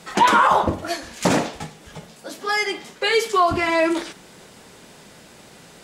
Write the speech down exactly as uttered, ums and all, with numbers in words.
Ow! Let's play the baseball game.